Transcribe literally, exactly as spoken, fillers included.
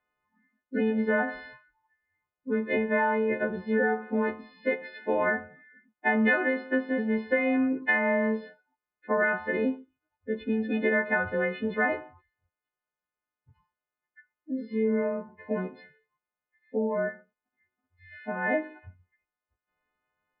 reading desk with a value of zero point six four. And notice this is the same as porosity, which means we did our calculations right. zero point four five.